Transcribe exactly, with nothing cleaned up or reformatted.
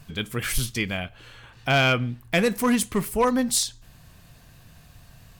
Dit voor Christina. Um, and then for his performance,